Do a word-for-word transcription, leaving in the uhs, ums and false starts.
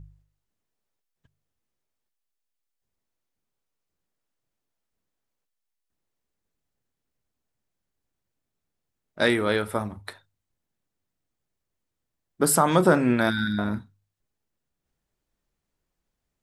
ايوه ايوه فاهمك. بس عامة، آه،